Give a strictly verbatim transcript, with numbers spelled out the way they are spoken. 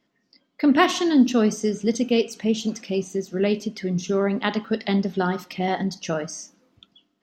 Compassion and Choices litigates patient cases related to ensuring adequate end-of-life care and choice.